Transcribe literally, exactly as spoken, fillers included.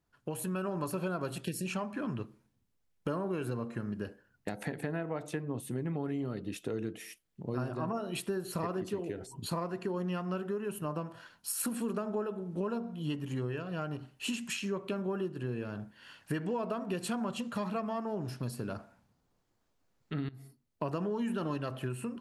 Osimhen olmasa Fenerbahçe kesin şampiyondu. Ben o gözle bakıyorum bir de. Ya Fe- Fenerbahçe'nin Osimhen'i Mourinho'ydu işte öyle düşün. O Yani yüzden ama işte tepki sahadaki çekiyor aslında. sahadaki oynayanları görüyorsun. Adam sıfırdan gole gole yediriyor ya. Yani hiçbir şey yokken gol yediriyor yani. Ve bu adam geçen maçın kahramanı olmuş mesela. Hı. Adamı o yüzden oynatıyorsun.